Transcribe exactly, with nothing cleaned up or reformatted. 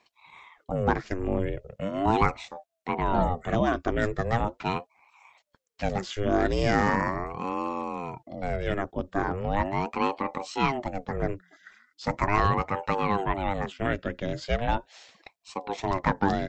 un margen muy, muy laxo. Pero, pero bueno, también entendemos que, que la ciudadanía eh, le dio una cuota muy grande de crédito al presidente, que también se ha cargado una campaña de hombre a nivel nacional, y hay que decirlo, se puso en la capa de,